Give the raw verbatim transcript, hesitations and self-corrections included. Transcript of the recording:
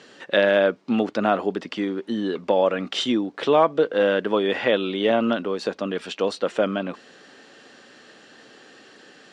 eh, mot den här H B T Q I-baren Q-Club. Eh, det var ju helgen, du har ju sett om det förstås, där fem människor